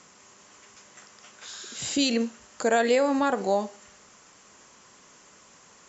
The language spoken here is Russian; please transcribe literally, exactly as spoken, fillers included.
фильм королева марго